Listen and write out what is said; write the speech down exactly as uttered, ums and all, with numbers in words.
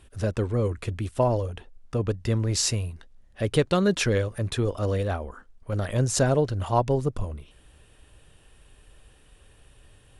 that the road could be followed, though but dimly seen. I kept on the trail until a late hour, when I unsaddled and hobbled the pony.